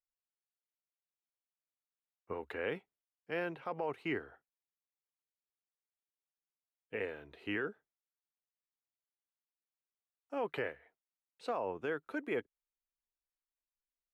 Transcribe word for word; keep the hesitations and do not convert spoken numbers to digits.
Okay. And how about here? And here? Okay. So there could be a